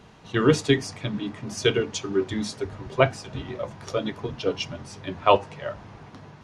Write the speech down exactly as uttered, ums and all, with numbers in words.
Heuristics can be considered to reduce the complexity of clinical judgments in healthcare.